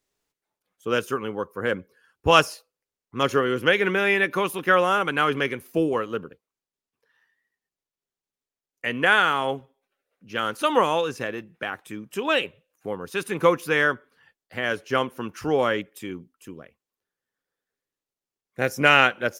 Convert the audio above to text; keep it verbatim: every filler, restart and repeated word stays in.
So that certainly worked for him. Plus, I'm not sure if he was making a million at Coastal Carolina, but now he's making four at Liberty. And now John Summerall is headed back to Tulane. Former assistant coach there has jumped from Troy to Tulane. That's not, that's